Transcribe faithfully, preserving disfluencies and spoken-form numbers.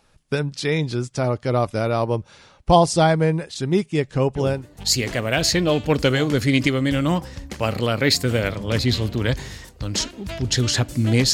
Them Changes, title cut off that album. Paul Simon, Shemekia Copeland. Si acabarà sent el portaveu definitivament o no per la resta de legislatura, doncs potser ho sap més